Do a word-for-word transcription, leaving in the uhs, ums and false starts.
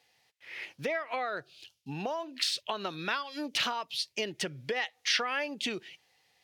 There are monks on the mountaintops in Tibet trying to